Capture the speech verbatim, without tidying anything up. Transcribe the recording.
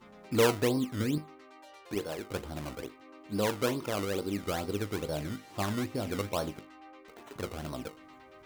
Lockdown നീട്ടിയതായി പ്രധാനമന്ത്രി. Lockdown കാലയളവിൽ ജാഗ്രത തുടരാനും സാമൂഹ്യ അകലം പാലിക്കും പ്രധാനമന്ത്രി.